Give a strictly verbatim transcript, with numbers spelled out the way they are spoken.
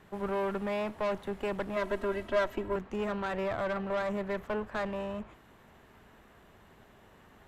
Road में पहुंच चुके हैं, बट यहाँ पे थोड़ी ट्रैफिक होती है हमारे, और हम लोग आए हैं वेफल खाने।